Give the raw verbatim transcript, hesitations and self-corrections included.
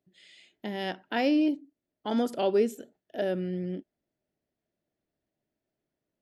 Uh, I almost always um,